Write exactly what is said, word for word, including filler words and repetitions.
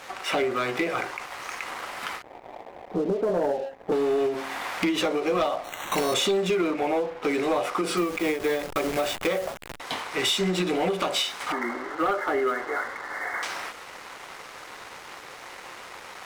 幸いである。元のギリシャ語ではこの信じる者というのは複数形でありまして、信じる者たちは幸いである。